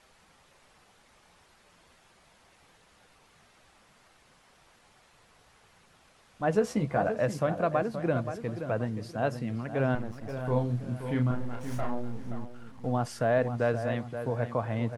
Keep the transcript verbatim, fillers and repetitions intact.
Mas assim, cara, é só em trabalhos grandes que eles pedem isso, né? Assim, uma grana, assim, se for um, um filme, uma animação, um- uma série, um desenho que for recorrente,